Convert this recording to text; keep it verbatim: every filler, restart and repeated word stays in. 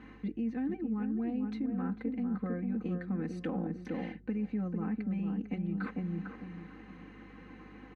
There is only one way to market and grow your e-commerce store. But if you're like me and you